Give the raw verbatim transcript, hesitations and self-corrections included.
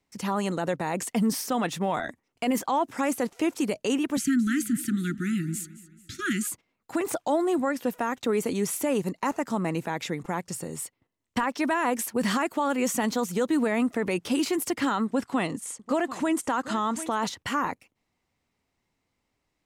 Italian leather bags, and so much more. And is all priced at fifty to eighty percent less than similar brands. Plus, Quince only works with factories that use safe and ethical manufacturing practices. Pack your bags with high-quality essentials you'll be wearing for vacations to come with Quince. Go to quince dot com slash pack